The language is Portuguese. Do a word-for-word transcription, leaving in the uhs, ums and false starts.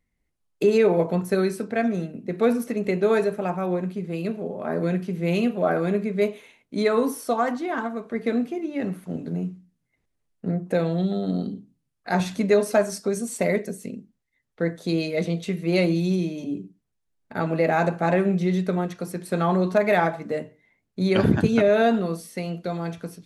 Eu, aconteceu isso pra mim. Depois dos trinta e dois, eu falava, ah, o ano que vem eu vou, aí o ano que vem eu vou, aí o ano que vem. E eu só adiava, porque eu não queria, no fundo, né? Então, acho que Deus faz as coisas certas, assim. Porque a gente vê aí a mulherada para um dia de tomar anticoncepcional, no outro tá grávida. E eu fiquei anos sem tomar anticoncepcional.